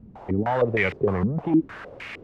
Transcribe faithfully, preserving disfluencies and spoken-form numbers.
Waller, the outstanding rookie.